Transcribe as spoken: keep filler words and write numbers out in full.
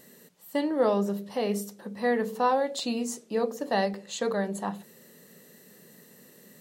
Thin rolls of paste prepared of flour, cheese, yolks of egg, sugar and saffron.